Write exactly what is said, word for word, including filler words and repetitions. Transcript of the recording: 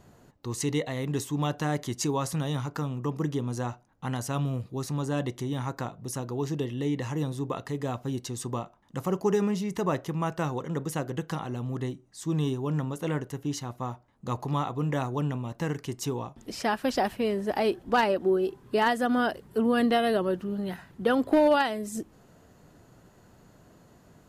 To sai dai a yayin da su mata ke cewa suna yin hakan don burge maza, ana samun wasu maza da ke yin haka bisa ga wasu dalilai da har yanzu ba a kai ga fayyace su ba. Da farko dai mun ji ta bakin mata waɗanda bisa ga dukkan alamu dai su ne wannan matsalar ta fi shafa, ga kuma abin da wannan matar ke cewa. Shafe-shafe yanzu ai ba ya ɓoye, ya zama ruwan dare game duniya don kowa yanzu